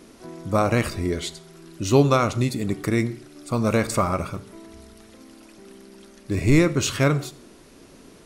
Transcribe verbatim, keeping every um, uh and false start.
waar recht heerst, zondaars niet in de kring van de rechtvaardigen. De Heer beschermt